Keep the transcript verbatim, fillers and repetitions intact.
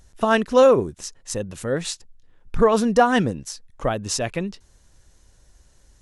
"Fine clothes," said the first. "Pearls and diamonds," cried the second.